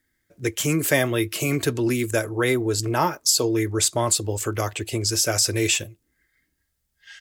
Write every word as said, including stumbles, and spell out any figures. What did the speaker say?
The King family came to believe that Ray was not solely responsible for Doctor King's assassination.